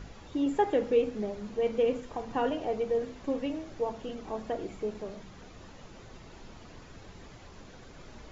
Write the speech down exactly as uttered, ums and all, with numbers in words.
he is such a brave man when there is compelling evidence proving walking outside is safer.